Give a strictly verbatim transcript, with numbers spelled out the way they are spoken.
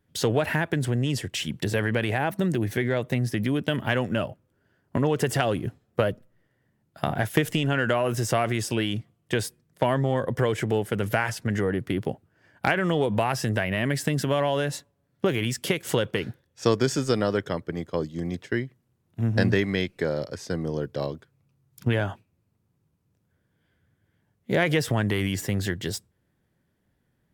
So what happens when these are cheap? Does everybody have them? Do we figure out things to do with them? I don't know. I don't know what to tell you. But uh, at fifteen hundred dollars, it's obviously just far more approachable for the vast majority of people. I don't know what Boston Dynamics thinks about all this. Look at, he's kick flipping. So this is another company called Unitree, mm-hmm. and they make uh, a similar dog. Yeah. Yeah, I guess one day these things are just